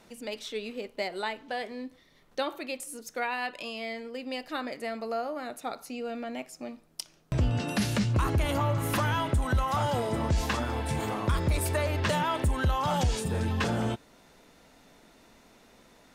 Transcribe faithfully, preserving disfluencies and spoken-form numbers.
Please make sure you hit that like button. Don't forget to subscribe and leave me a comment down below, and I'll talk to you in my next one. I can't hold a frown too long. I can't stay down too long.